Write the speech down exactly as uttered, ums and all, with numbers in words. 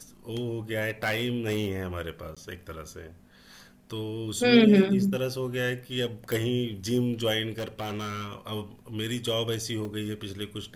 वो हो गया है, टाइम नहीं है हमारे पास एक तरह से। तो उसमें हम्म इस हम्म तरह से हो गया है कि अब कहीं जिम ज्वाइन कर पाना। अब मेरी जॉब ऐसी हो गई है पिछले कुछ